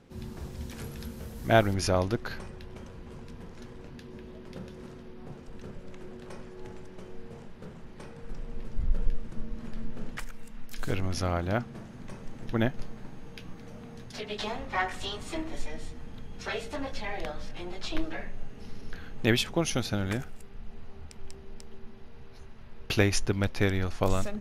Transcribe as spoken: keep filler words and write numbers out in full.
Mermimizi aldık. Kırmızı hala. Bu ne? Ne biçim konuşuyorsun sen öyle ya? Place the material falan.